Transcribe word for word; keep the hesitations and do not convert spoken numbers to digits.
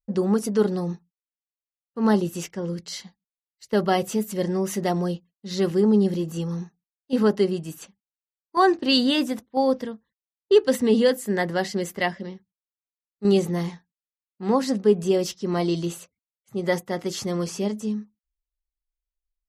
думать о дурном. Помолитесь-ка лучше, чтобы отец вернулся домой живым и невредимым. И вот увидите, он приедет поутру и посмеется над вашими страхами. Не знаю, может быть, девочки молились с недостаточным усердием.